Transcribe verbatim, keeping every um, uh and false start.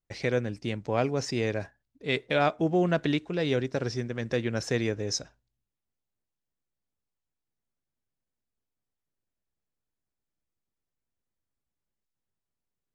Viajero en el tiempo, algo así era. Eh, ah, hubo una película y ahorita recientemente hay una serie de esa.